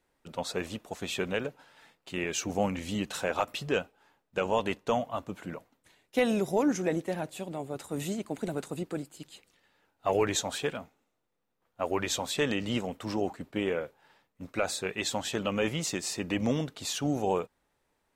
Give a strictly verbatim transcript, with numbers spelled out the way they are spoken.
dans sa vie professionnelle, qui est souvent une vie très rapide, d'avoir des temps un peu plus lents. Quel rôle joue la littérature dans votre vie, y compris dans votre vie politique ? Un rôle essentiel. Un rôle essentiel. Les livres ont toujours occupé une place essentielle dans ma vie. C'est, c'est des mondes qui s'ouvrent